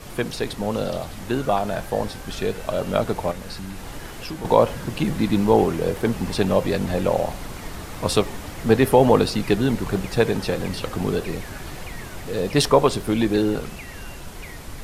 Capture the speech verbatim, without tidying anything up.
fem seks måneder vedvarende er foran sit budget og er mørkegrøn og sige, super godt, du giver lige din mål femten procent op i anden halvår. Og så med det formål at sige, kan vide, om du kan tage den challenge og komme ud af det. Det skubber selvfølgelig ved,